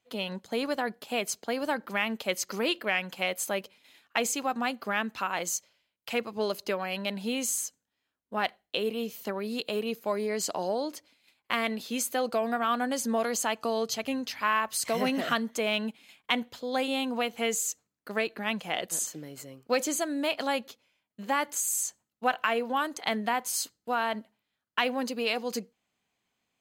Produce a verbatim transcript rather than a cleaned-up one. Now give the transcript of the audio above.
play with our kids, play with our grandkids, great grandkids. Like, I see what my grandpa is capable of doing, and he's what, eighty-three, eighty-four years old, and he's still going around on his motorcycle, checking traps, going hunting, and playing with his great grandkids. That's amazing. Which is amazing. Like, that's what I want, and that's what I want to be able to